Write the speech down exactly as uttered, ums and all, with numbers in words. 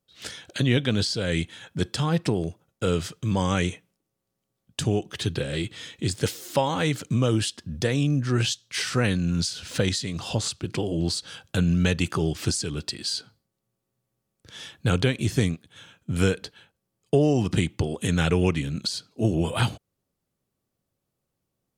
And you're going to say, the title of my talk today is the five most dangerous trends facing hospitals and medical facilities. Now, don't you think that all the people in that audience, oh, wow,